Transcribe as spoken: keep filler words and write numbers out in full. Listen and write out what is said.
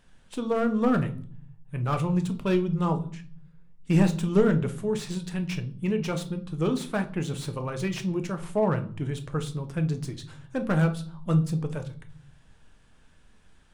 to learn learning, and not only to play with knowledge. He has to learn to force his attention in adjustment to those factors of civilization which are foreign to his personal tendencies, and perhaps unsympathetic.